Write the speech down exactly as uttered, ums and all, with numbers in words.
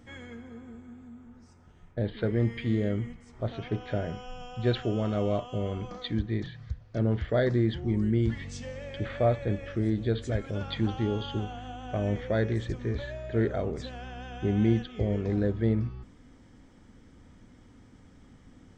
and seven p m Pacific time, just for one hour on Tuesdays. And on Fridays we meet to fast and pray, just like on Tuesday also. But on Fridays it is three hours. We meet on eleven